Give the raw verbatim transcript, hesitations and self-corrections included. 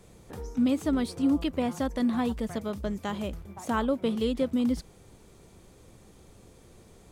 मैं समझती हूँ कि पैसा तन्हाई का सबब बनता है। सालों पहले जब मैंने